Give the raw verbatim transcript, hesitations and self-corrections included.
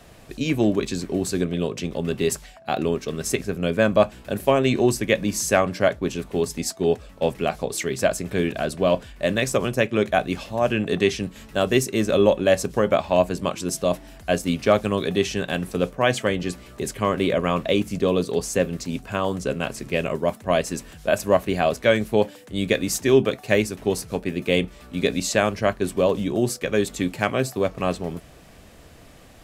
Evil, which is also going to be launching on the disc at launch on the sixth of November. And finally, you also get the soundtrack, which is of course the score of Black Ops three, so that's included as well. And next up, I'm going to take a look at the Hardened Edition. Now this is a lot less, so probably about half as much of the stuff as the Juggernaut Edition, and for the price ranges, it's currently around eighty dollars or seventy pounds, and that's again a rough prices. That's roughly how it's going for. And you get the Steelbook case, of course, a copy of the game. You get the soundtrack as well. You also get those two camos, the weaponized one